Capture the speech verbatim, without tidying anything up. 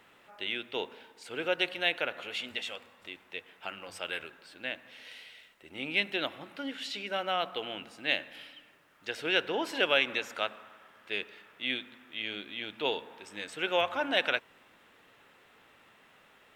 って言うと、それができないから苦しいんでしょって言って反論されるんですよね。で、人間っていうのは本当に不思議だなと思うんですね。じゃあそれじゃどうすればいいんですかって言う、言う、言うとですね、それが分かんないから